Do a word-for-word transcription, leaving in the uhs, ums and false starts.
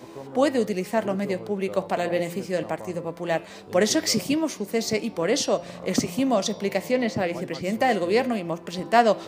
puede utilizar los medios públicos para el beneficio del Partido Popular. Por eso exigimos su cese y por eso exigimos explicaciones a la vicepresidenta del Gobierno y hemos presentado